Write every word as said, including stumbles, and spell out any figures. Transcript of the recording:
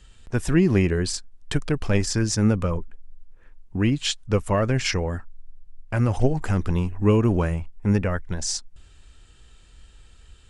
The three leaders took their places in the boat, reached the farther shore, and the whole company rowed away in the darkness.